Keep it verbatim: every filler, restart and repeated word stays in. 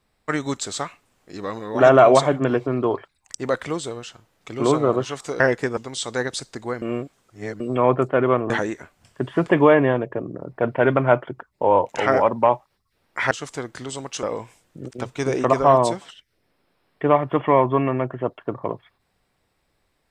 ماريو جوتس صح؟ يبقى لا واحد لا، منهم واحد صح. من الاتنين دول. يبقى كلوز يا باشا. كلوز، كلوز يا انا باشا. شفت حاجه كده قدام السعوديه جاب ست جوان. مم. ياما. هو ده دي تقريبا. حقيقه. كان ست جوان يعني، كان كان تقريبا هاتريك او او ح- اربعه. ح- شفت كلوز ماتش ده اه. مم. طب كده ايه كده واحد بصراحه صفر. كده واحد صفر، اظن ان انا كسبت كده خلاص.